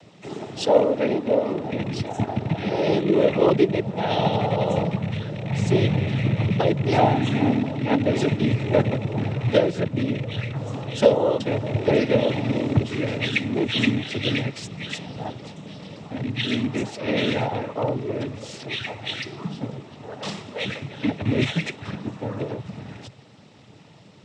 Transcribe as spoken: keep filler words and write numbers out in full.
So they know things are living see, like and there's a beat, there's a beat. So they don't move to the next spot. And in this area always make it